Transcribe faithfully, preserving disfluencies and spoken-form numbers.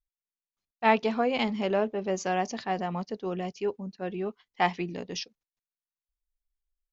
برگههای انحلال به وزارت خدمات دولتی اونتاریو تحویل داده شد.